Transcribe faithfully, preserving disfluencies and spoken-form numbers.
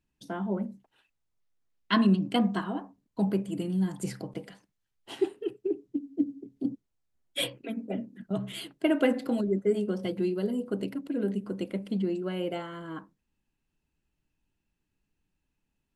estaba joven, a mí me encantaba competir en las discotecas. Me encantaba. Pero pues como yo te digo, o sea, yo iba a la discoteca, pero las discotecas que yo iba era